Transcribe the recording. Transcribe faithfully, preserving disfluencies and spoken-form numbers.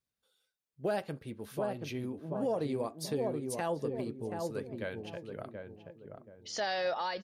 Where can people find can you? People find what are you up to? You Tell up the to? people Tell so they can go and check you out. So I